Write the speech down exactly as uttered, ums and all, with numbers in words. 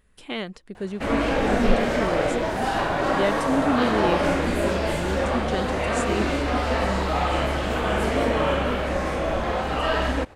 Can't, because you can't have ridiculous. They are too humiliating people, and you're too gentle to sleep.